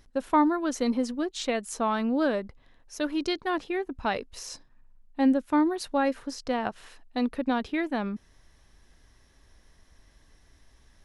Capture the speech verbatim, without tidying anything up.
The farmer was in his woodshed sawing wood, so he did not hear the pipes, and the farmer's wife was deaf and could not hear them.